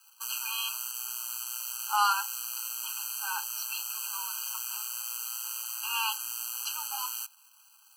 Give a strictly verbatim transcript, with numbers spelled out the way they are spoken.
uh, I think it's uh, speed control or something. And two volts